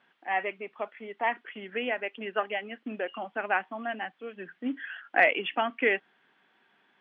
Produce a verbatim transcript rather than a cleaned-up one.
avec des propriétaires privés, avec les organismes de conservation de la nature aussi. Euh, et je pense que